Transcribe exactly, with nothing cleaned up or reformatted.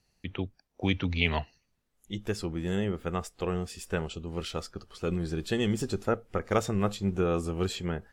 които, които ги има. И те са обединени в една стройна система. Ще довърша аз като последно изречение. Мисля, че това е прекрасен начин да завършиме